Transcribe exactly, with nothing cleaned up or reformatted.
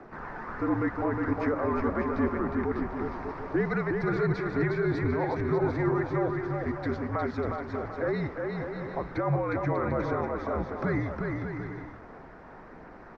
That'll make my picture out a bit different, would it? Even if it doesn't, even if it's not as good as the original, it doesn't matter. A, I don't want to enjoy myself. B,